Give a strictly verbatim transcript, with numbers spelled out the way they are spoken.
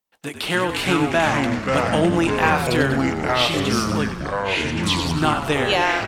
that Carol came back, but only after she was like she was not there. Yeah.